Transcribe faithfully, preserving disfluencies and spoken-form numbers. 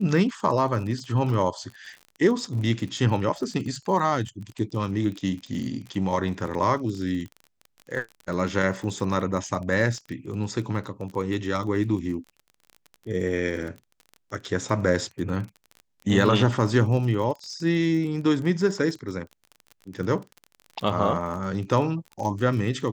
nem falava nisso de home office. Eu sabia que tinha home office, assim, esporádico, porque tem uma amiga que, que, que mora em Interlagos e ela já é funcionária da Sabesp. Eu não sei como é que é a companhia de água aí do Rio. Aqui é Sabesp, né? E ela já Uhum. fazia home office em dois mil e dezesseis, por exemplo, entendeu? Aham. Ah, então, obviamente que